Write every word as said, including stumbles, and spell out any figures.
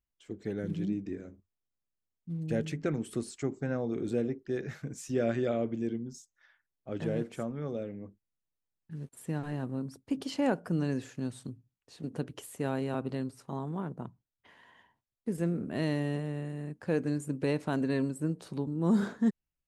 Çok Hı hı. eğlenceliydi ya. Hmm. Gerçekten ustası çok fena oluyor. Özellikle siyahi abilerimiz acayip Evet. çalmıyorlar mı? Evet, siyahi abilerimiz. Peki şey hakkında ne düşünüyorsun? Şimdi tabii ki siyahi abilerimiz falan var da. Bizim eee Karadenizli beyefendilerimizin tulumlu